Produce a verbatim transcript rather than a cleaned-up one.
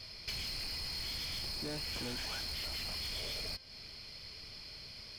Yeah, nice.